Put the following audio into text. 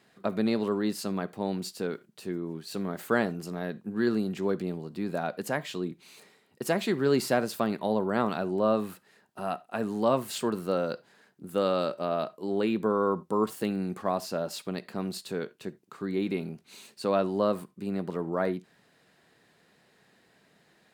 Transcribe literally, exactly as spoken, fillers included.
I've been able to read some of my poems to to some of my friends, and I really enjoy being able to do that. It's actually it's actually really satisfying all around. I love uh, I love sort of the the uh, labor birthing process when it comes to to creating. So I love being able to write.